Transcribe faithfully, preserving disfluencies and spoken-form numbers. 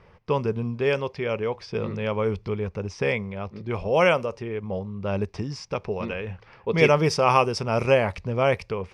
Det, det noterade jag också mm. när jag var ute och letade säng, att mm. du har ända till måndag eller tisdag på mm. dig. Och medan vissa hade sån här räkneverk då